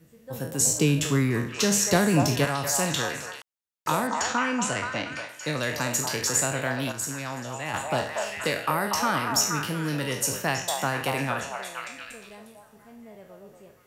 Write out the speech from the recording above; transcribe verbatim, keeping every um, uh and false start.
at the stage where you're just starting to get off center. There are times, I think, you know, there are times it takes us out at our knees, and we all know that, but there are times we can limit its effect by getting out